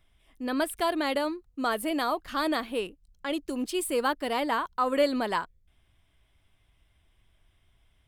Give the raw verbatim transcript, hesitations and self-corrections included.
नमस्कार मॅडम, माझे नाव खान आहे आणि तुमची सेवा करायला आवडेल मला.